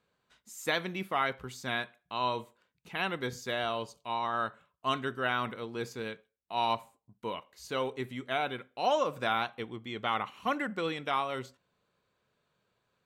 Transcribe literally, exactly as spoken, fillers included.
seventy-five percent of cannabis sales are underground, illicit, off book. So if you added all of that, it would be about one hundred billion dollars.